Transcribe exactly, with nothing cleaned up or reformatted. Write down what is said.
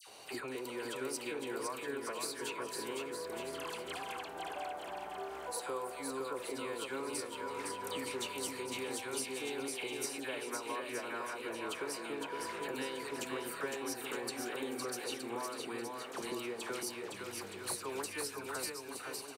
Becoming you enjoy scaling your locker by just switching up the names. So if you look up Indiana Jones, you can change the Indiana Jones games, and you'll see that in my lobby I now have a new Jones skin, and then you can join friends and do any mode that you want with Indiana Jones. So once you guys can press